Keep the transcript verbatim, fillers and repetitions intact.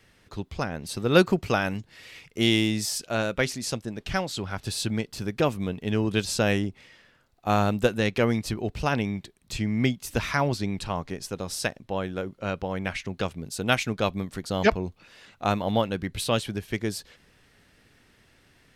local plan. So the local plan is uh, basically something the council have to submit to the government in order to say um, that they're going to or planning to meet the housing targets that are set by lo uh, by national government. So national government, for example, yep. um, I might not be precise with the figures,